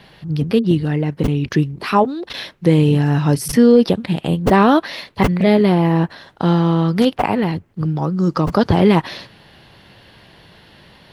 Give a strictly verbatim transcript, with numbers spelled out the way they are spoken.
những cái gì, gọi là, về truyền thống, về, ờ, hồi xưa chẳng hạn. Đó, thành ra là, ờ, ngay cả là mọi người còn có thể là